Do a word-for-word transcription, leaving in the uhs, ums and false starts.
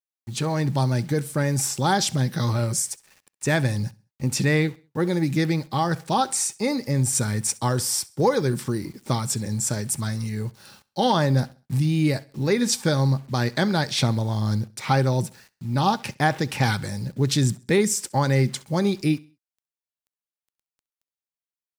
I'm joined by my good friend slash my co-host, Devin. And today we're going to be giving our thoughts and insights, our spoiler-free thoughts and insights, mind you, on the latest film by M. Night Shyamalan titled Knock at the Cabin, which is based on a twenty-eight